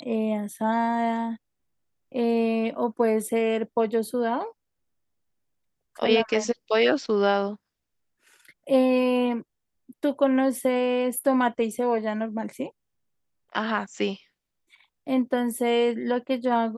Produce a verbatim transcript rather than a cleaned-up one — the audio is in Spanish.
eh, asada, eh, o puede ser pollo sudado Oye, ¿qué es solamente. el pollo sudado? Eh, Tú conoces tomate y cebolla normal, ¿sí? Ajá, sí. Entonces, lo que yo hago